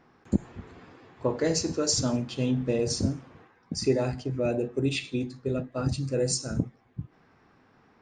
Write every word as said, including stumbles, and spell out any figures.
Qualquer situação que a impeça será arquivada por escrito pela parte interessada.